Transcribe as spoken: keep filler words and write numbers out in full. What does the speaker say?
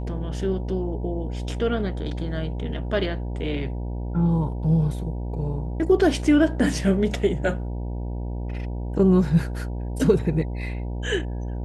トの仕事を引き取らなきゃいけないっていうのはやっぱりあって、ああ、ああ、そってことは必要だったんじゃんみたいな。っか。その、そうだね。